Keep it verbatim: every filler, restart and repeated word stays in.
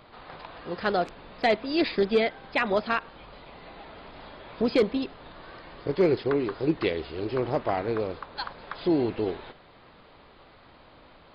我们看到在第一时间加摩擦，弧线低。那这个球也很典型，就是他把这个速度。